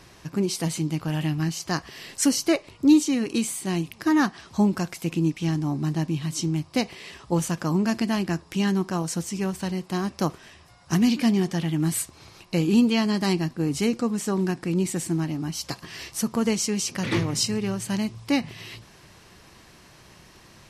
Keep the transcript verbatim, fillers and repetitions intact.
に親しんでこられました。そしてにじゅういっさいから本格的にピアノを学び始めて、大阪音楽大学ピアノ科を卒業された後、アメリカに渡られます。インディアナ大学ジェイコブス音楽院に進まれました。そこで修士課程を修了されて、